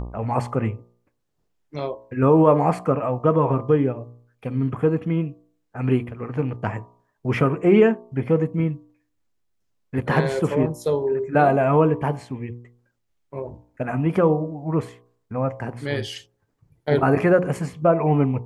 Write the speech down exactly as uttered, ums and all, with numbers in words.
او معسكرين. اه. اللي هو معسكر او جبهه غربيه كان من بقياده مين؟ امريكا الولايات المتحده. وشرقيه بقياده مين؟ الاتحاد آه، السوفيتي. فرنسا لا وبتاع. لا، هو الاتحاد السوفيتي. اه. كان امريكا و- وروسيا، اللي هو الاتحاد السوفيتي. ماشي. حلو. وبعد كده تاسست بقى الامم المتحده.